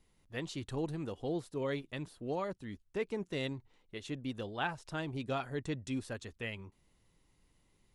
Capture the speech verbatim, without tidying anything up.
Then she told him the whole story and swore through thick and thin it should be the last time he got her to do such a thing.